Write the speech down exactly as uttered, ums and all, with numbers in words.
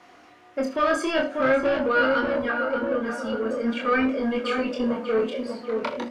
His policy of pro-war diplomacy was enshrined in the Treaty of Bruges.